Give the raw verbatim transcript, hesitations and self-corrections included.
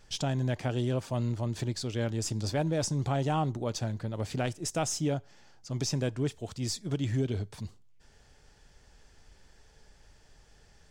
Stein in der Karriere von, von Félix Auger-Aliassime. Das werden wir erst in ein paar Jahren beurteilen können, aber vielleicht ist das hier so ein bisschen der Durchbruch, dieses über die Hürde hüpfen.